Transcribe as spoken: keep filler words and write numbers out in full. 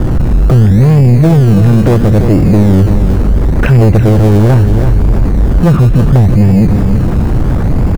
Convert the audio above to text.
ก่อนหน้านี้เรื่องหญิงทำตัวปกติดีใครจะไปรู้ล่ะว่าเขาสักแบบนั้น